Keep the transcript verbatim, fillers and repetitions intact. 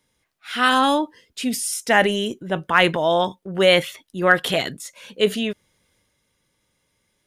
how to study the Bible with your kids. If you